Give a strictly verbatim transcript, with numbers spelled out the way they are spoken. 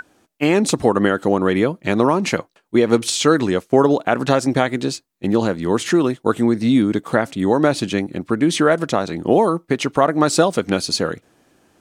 and support America One Radio and The Ron Show. We have absurdly affordable advertising packages, and you'll have yours truly working with you to craft your messaging and produce your advertising, or pitch your product myself if necessary.